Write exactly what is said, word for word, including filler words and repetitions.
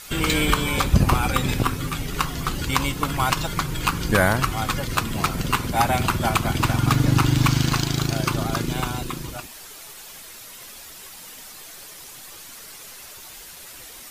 Ini kemarin sini tuh macet, ya. Macet semua. Sekarang udah nggak ada macet. Uh, soalnya liburan.